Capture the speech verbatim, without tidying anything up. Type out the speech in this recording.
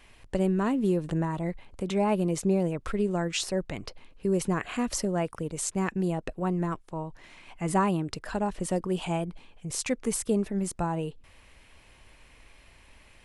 But in my view of the matter, the dragon is merely a pretty large serpent, who is not half so likely to snap me up at one mouthful as I am to cut off his ugly head and strip the skin from his body.